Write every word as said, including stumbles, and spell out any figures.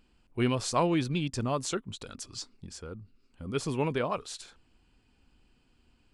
"We must always meet in odd circumstances," he said, "and this is one of the oddest."